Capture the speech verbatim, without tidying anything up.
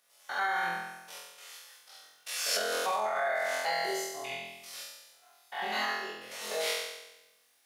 Um, so far at this point, I'm happy with